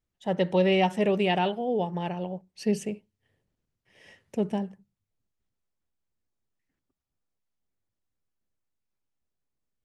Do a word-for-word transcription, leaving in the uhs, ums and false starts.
O sea, te puede hacer odiar algo o amar algo. Sí, sí, total.